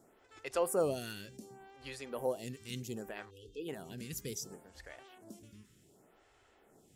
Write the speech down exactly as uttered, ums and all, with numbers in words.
It's also uh, using the whole en engine of Emerald, but you know, I mean, it's basically from scratch.